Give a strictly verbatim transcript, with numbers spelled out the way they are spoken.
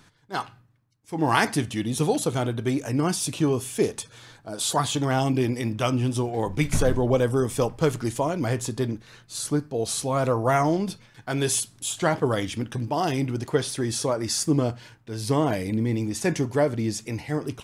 Now, for more active duties, I've also found it to be a nice secure fit. Uh, slashing around in, in dungeons or, or Beat Saber or whatever, it felt perfectly fine. My headset didn't slip or slide around. And this strap arrangement, combined with the Quest three's slightly slimmer design, meaning the center of gravity is inherently